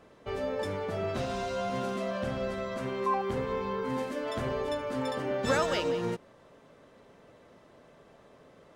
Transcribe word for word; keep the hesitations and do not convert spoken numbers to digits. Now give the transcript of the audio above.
Rowing.